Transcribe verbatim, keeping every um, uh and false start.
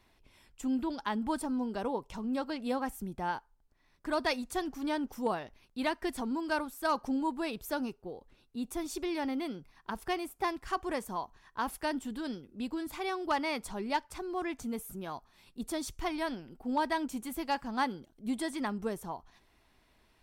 중동 안보 전문가로 경력을 이어갔습니다. 그러다 이천구 년 구월 이라크 전문가로서 국무부에 입성했고 이천십일 년에는 아프가니스탄 카불에서 아프간 주둔 미군 사령관의 전략 참모를 지냈으며 이천십팔 년 공화당 지지세가 강한 뉴저지 남부에서